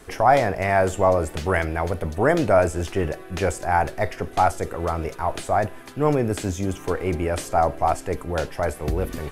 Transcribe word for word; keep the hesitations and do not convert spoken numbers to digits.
Tri-N as well as the brim. Now what the brim does is just add extra plastic around the outside. Normally this is used for A B S style plastic where it tries to lift and